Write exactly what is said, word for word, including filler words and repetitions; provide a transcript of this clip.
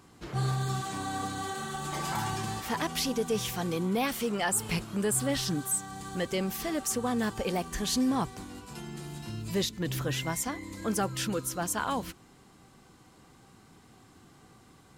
Verabschiede dich von den nervigen Aspekten des Wischens mit dem Philips One-Up elektrischen Mop. Wischt mit Frischwasser und saugt Schmutzwasser auf.